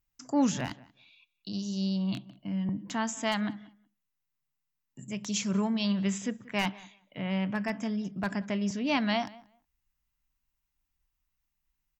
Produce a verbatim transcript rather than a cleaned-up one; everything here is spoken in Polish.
skórze. I czasem jakiś rumień, wysypkę bagateli, bagatelizujemy,